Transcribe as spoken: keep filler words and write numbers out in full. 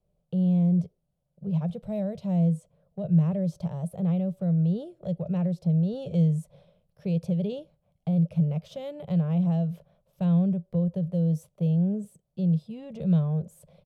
And we have to prioritize what matters to us. And I know for me, like what matters to me is creativity and connection. And I have found both of those things in huge amounts